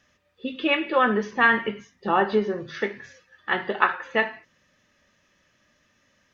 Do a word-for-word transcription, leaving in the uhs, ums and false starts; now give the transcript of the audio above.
He came to understand its dodges and tricks, and to accept